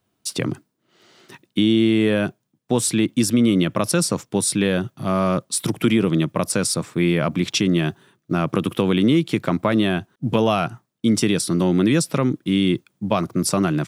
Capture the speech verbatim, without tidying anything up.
системы. И после изменения процессов, после э, структурирования процессов и облегчения э, продуктовой линейки компания была интересна новым инвесторам, и Банк Национальный